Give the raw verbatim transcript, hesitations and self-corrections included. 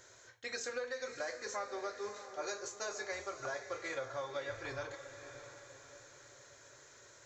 ठीक है। सिमिलरली अगर ब्लैक के साथ होगा तो अगर इस तरह से कहीं पर ब्लैक पर कहीं रखा होगा या फिर इधर